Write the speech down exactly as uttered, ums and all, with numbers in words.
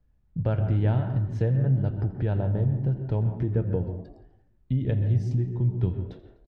Bardigl ensemen la pupialamenta ton pli dabot, ir en hisli cun tut.